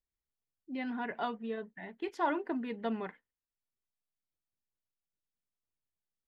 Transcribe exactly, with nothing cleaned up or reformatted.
يا نهار ابيض، اكيد شعرهم كان بيتدمر.